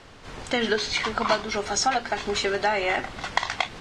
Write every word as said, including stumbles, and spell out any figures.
Też dosyć chyba dużo fasolek, tak mi się wydaje.